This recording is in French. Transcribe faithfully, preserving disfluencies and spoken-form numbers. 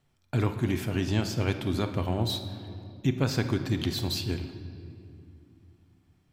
alors que les pharisiens s'arrêtent aux apparences et passent à côté de l'essentiel.